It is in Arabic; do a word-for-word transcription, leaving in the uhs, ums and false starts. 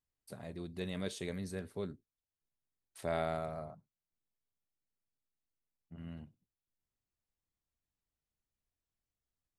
عادي والدنيا ماشيه جميل زي الفل. ف مم.